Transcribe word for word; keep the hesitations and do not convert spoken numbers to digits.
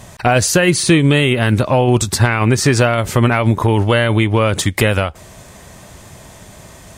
Uh, Say Sue Me and Old Town. This is uh, from an album called Where We Were Together.